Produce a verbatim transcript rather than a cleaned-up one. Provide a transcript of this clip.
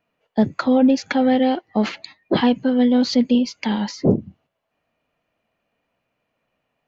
a co-discoverer of hypervelocity stars.